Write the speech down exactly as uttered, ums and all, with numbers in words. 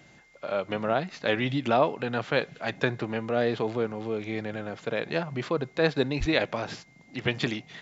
uh, memorised. I read it loud, then after that I tend to memorise over and over again, and then after that, yeah, before the test the next day I passed eventually.